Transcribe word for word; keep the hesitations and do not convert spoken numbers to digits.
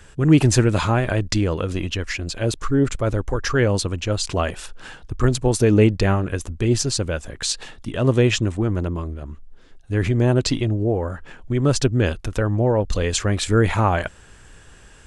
When we consider the high ideal of the Egyptians as proved by their portrayals of a just life, the principles they laid down as the basis of ethics, the elevation of women among them, their humanity in war, we must admit that their moral place ranks very high.